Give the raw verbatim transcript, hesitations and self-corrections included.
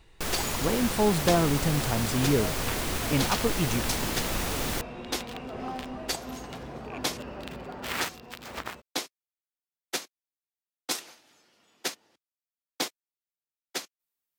Rain falls barely ten times a year in Upper Egypt.